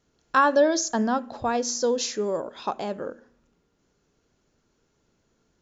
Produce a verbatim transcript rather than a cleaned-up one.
Others are not quite so sure, however.